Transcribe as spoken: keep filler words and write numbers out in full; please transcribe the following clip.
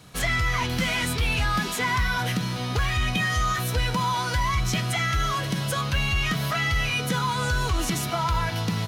Take this neon town. When you're lost, we won't let you down. Don't be afraid, don't lose your spark.